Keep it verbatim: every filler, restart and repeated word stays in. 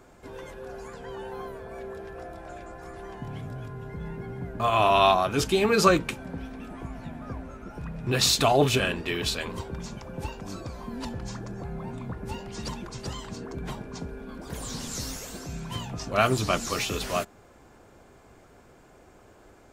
Ah, uh, this game is like nostalgia-inducing. What happens if I push this button?